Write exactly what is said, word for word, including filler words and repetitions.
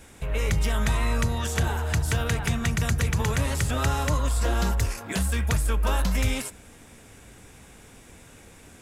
Ella me usa, sabe que me encanta y por eso abusa. Yo estoy puesto pa' ti.